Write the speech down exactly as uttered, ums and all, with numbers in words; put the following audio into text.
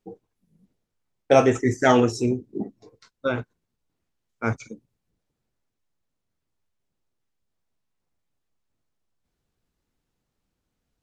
Pela descrição, assim. É, acho.